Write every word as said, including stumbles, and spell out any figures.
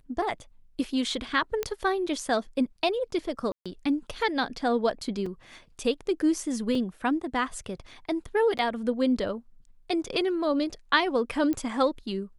But if you should happen to find yourself in any difficulty and cannot tell what to do, take the goose's wing from the basket and throw it out of the window, and in a moment I will come to help you."